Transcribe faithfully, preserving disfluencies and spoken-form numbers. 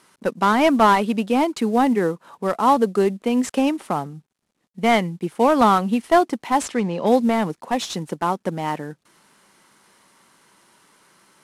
But by and by he began to wonder where all the good things came from. Then, before long, he fell to pestering the old man with questions about the matter.